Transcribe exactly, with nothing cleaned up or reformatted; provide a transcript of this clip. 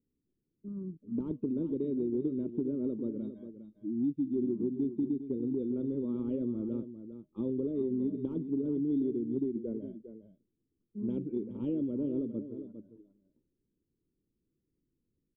டாக்டர்லாம் கிடையாது, வெறும் நர்ஸ் தான் வேலை பார்க்குறாங்க. இசிஜி இருந்து சிடி ஸ்கேன் வந்து எல்லாமே ஆயாமா தான். அவங்களாம் எங்க இது டாக்டர்லாம் விண்வெளி மீறி இருக்காங்க, நர்ஸ் ஆயாமா தான் வேலை பார்த்தாங்க.